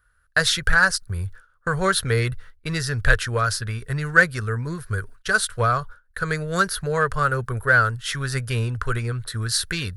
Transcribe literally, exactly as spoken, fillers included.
As she passed me, her horse made, in his impetuosity, an irregular movement, just while, coming once more upon open ground, she was again putting him to his speed.